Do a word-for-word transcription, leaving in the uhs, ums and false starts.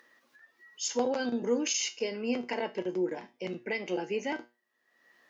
Suau engruix que en mi encara perdura, em prenc la vida